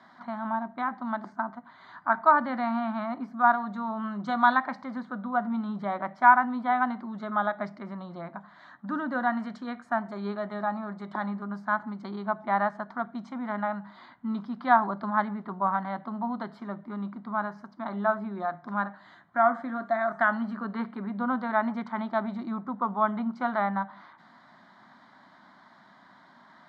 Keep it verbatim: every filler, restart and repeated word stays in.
है, हमारा प्यार तुम्हारे साथ है। और कह दे रहे हैं इस बार वो जो जयमाला का स्टेज है उस पर दो आदमी नहीं जाएगा, चार आदमी जाएगा, नहीं तो वो जयमाला का स्टेज नहीं रहेगा। दोनों देवरानी जेठी एक साथ जाइएगा, देवरानी और जेठानी दोनों साथ में जाइएगा, प्यारा सा। थोड़ा पीछे भी रहना। निकी क्या हुआ, तुम्हारी भी तो बहन है, तुम बहुत अच्छी लगती हो निकी, तुम्हारा सच में आई लव यू यार, तुम्हारा प्राउड फील होता है। और कामनी जी को देख के भी दोनों देवरानी जेठानी का भी जो यूट्यूब पर बॉन्डिंग चल रहा है ना,